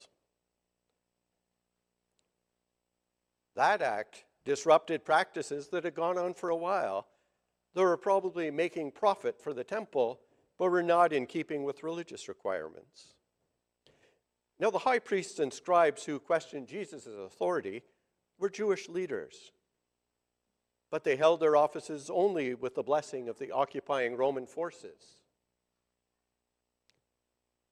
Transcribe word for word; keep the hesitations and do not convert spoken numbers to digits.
That act disrupted practices that had gone on for a while. They were probably making profit for the temple, but were not in keeping with religious requirements. Now, the high priests and scribes who questioned Jesus' authority were Jewish leaders, but they held their offices only with the blessing of the occupying Roman forces.